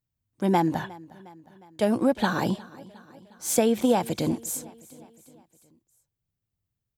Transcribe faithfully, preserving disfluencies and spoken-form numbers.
Remember, don't reply. Save the evidence.